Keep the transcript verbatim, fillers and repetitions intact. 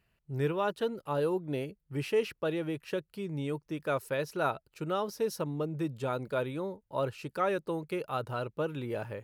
निर्वाचन आयोग ने विशेष पर्यवेक्षक की नियुक्ति का फैसला चुनाव से संबंधित जानकारियों और शिकायतों के आधार पर लिया है।